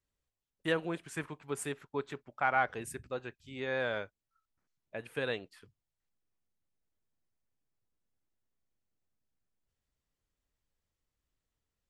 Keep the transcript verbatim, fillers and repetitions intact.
Tem algum específico que você ficou tipo, caraca, esse episódio aqui é, é diferente?